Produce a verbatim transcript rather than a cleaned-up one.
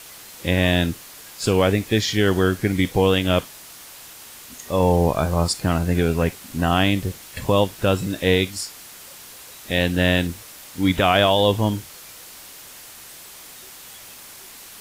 And so I think this year we're going to be boiling up, oh, I lost count. I think it was like nine to twelve dozen eggs. And then we dye all of them.